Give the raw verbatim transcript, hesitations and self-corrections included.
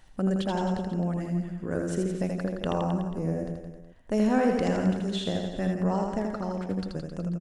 When the child of morning, rosy think of dawn appeared, they hurried down to the ship and brought their cauldrons with them.